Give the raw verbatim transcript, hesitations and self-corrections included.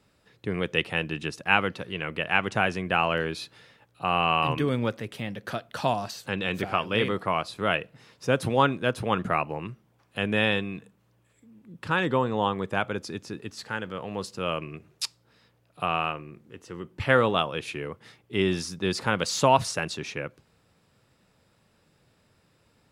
doing what they can to just advertise, you know, get advertising dollars. Um, and doing what they can to cut costs. And, and to cut labor, labor costs, right. So that's one that's one problem. And then kind of going along with that, but it's it's it's kind of a, almost um, um, it's a parallel issue, is there's kind of a soft censorship